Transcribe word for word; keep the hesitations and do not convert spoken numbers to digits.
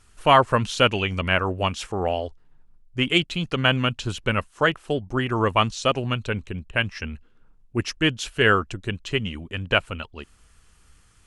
Far from settling the matter once for all, the Eighteenth Amendment has been a frightful breeder of unsettlement and contention, which bids fair to continue indefinitely.